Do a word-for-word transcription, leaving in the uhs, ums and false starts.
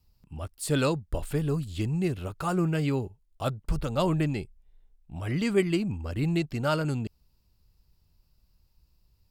మత్స్యలో బఫేలో ఎన్ని రకాలున్నాయో అద్భుతంగా ఉండింది! మళ్ళీ వెళ్లి మరిన్ని తినాలనుంది.